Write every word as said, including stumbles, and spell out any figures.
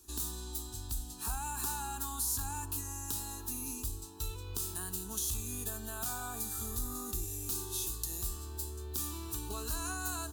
母の叫び、何も知らないふりして笑